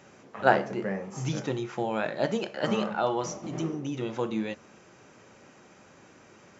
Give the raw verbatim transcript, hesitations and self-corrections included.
like D twenty four right I think I think I was eating D twenty four durian